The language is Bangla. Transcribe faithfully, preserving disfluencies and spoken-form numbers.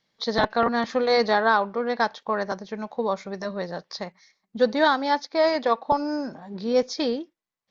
সে যার কারণে আসলে যারা আউটডোরে কাজ করে তাদের জন্য খুব অসুবিধা হয়ে যাচ্ছে। যদিও আমি আজকে যখন গিয়েছি